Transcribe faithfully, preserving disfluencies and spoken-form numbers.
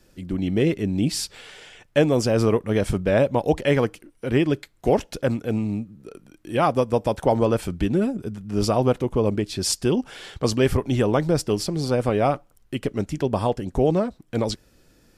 ik doe niet mee in Nice. En dan zijn ze er ook nog even bij, maar ook eigenlijk redelijk kort. En, en ja, dat, dat, dat kwam wel even binnen. De, de zaal werd ook wel een beetje stil. Maar ze bleef er ook niet heel lang bij stilstaan. Ze zei van, ja, ik heb mijn titel behaald in Kona. En als ik